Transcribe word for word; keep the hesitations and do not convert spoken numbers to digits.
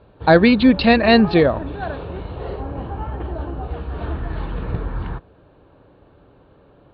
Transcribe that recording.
I read you ten and zero.